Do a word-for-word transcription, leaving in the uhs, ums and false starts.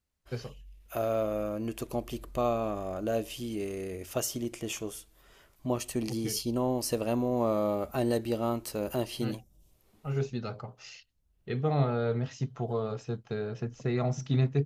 C'est ça. Euh, ne te complique pas la vie et facilite les choses. Moi, je te le dis, Ok. sinon, c'est vraiment euh, un labyrinthe euh, Hmm. infini. Je suis d'accord. Eh ben, euh, merci pour euh, cette, euh, cette séance qui n'était